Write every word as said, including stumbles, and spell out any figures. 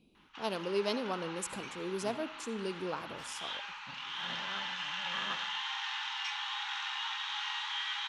I don't believe anyone in this country was ever truly glad or sorry.